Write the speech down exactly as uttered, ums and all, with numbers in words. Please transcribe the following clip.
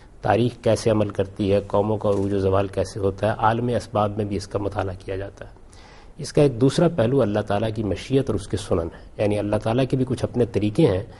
तारीख कैसे अमल करती है, कौमों का उरूज व ज़वाल कैसे होता है, आलमी असबाब में भी इसका मुताला किया जाता है। इसका एक दूसरा पहलू अल्लाह ताला की मशीयत और उसके सुनन है, यानी अल्लाह ताला के भी कुछ अपने तरीके हैं